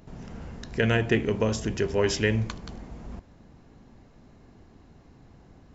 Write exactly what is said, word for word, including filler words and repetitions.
can I take a bus to Jervois Lane